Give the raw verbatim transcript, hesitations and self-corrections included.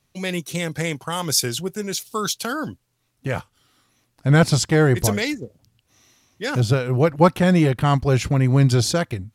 many campaign promises within his first term. Yeah. And that's a scary part. It's amazing. Yeah. Is that, what, what can he accomplish when he wins a second?